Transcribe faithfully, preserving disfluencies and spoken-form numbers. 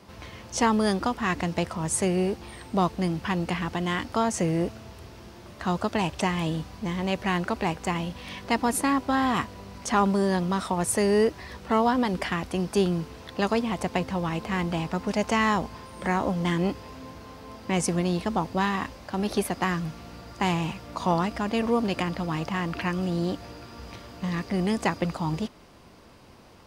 ชาวเมืองก็พากันไปขอซื้อบอกหนึ่งพันกหาปณะก็ซื้อเขาก็แปลกใจนะในพรานก็แปลกใจแต่พอทราบว่าชาวเมืองมาขอซื้อเพราะว่ามันขาดจริงๆแล้วก็อยากจะไปถวายทานแด่พระพุทธเจ้าพระองค์นั้นนายศิวณีก็บอกว่าเขาไม่คิดสตางค์แต่ขอให้เขาได้ร่วมในการถวายทานครั้งนี้นะคะคือเนื่องจากเป็นของที่